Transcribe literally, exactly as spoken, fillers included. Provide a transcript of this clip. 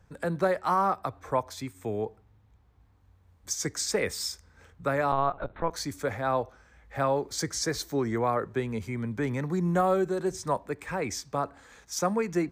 And they are a proxy for success. They are a proxy for how, how successful you are at being a human being. And we know that it's not the case, but somewhere deep